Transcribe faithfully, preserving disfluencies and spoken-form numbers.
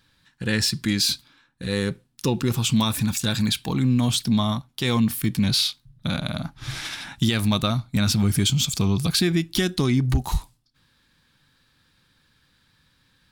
recipes, ε, το οποίο θα σου μάθει να φτιάχνεις πολύ νόστιμα και on fitness ε, γεύματα για να σε βοηθήσουν σε αυτό το ταξίδι, και το e-book